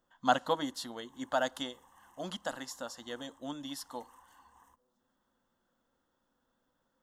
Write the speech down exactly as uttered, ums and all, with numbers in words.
Markovich, güey. Y para que un guitarrista se lleve un disco